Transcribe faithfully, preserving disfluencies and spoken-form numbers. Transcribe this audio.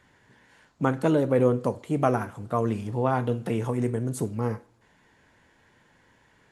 มันก็เลยไปโดนตกที่บัลลาดของเกาหลีเพราะว่าดนตรีเขาอิเลเมนต์มันสูงมาก